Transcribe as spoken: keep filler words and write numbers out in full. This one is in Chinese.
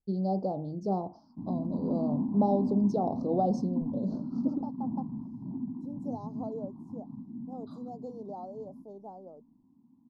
应该改名叫嗯那个猫宗教和外星人。听起来好有趣。那我今天跟你聊的也非常有